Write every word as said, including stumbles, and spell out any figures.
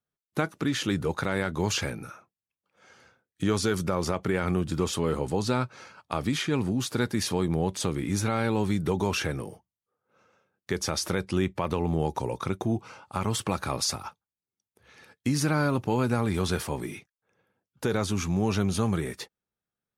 Tak prišli do kraja Gošen. Jozef dal zapriahnuť do svojho voza a vyšiel v ústrety svojmu otcovi Izraelovi do Gošenu. Keď sa stretli, padol mu okolo krku a rozplakal sa. Izrael povedal Jozefovi: Teraz už môžem zomrieť,